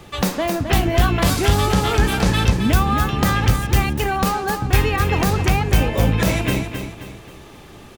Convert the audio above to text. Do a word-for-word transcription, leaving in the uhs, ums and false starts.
Baby, baby, on my shoes. No, I'm not a snack at all. Look, baby, I'm the whole damn thing. Oh, baby.